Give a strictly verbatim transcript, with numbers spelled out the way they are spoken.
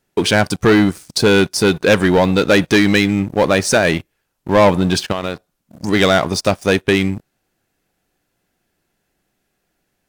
Yorkshire have to prove to, to everyone that they do mean what they say, rather than just trying to wriggle out of the stuff they've been